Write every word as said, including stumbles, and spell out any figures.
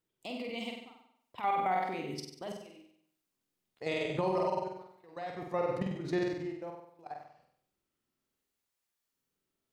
Anchored in hip hop, powered by creators. Let's get it. And go to open and rap in front of people just to get known. Like,